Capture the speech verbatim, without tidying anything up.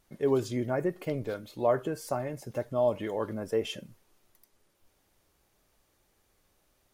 It was the United Kingdom's largest science and technology organisation.